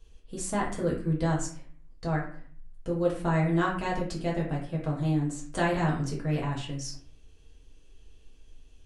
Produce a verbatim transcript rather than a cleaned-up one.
He sat till it grew dusk, dark. The wood fire, not gathered together by careful hands, died out into gray ashes.